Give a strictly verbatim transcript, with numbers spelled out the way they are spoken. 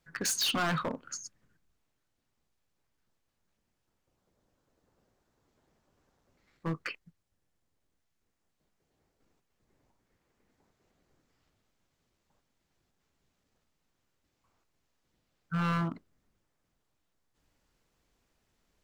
ركزتش معايا خالص. اوكي آه.